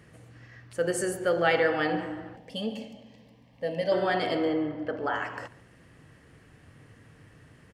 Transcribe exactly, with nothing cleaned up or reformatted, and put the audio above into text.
So this is the lighter one, pink, the middle one, and then the black.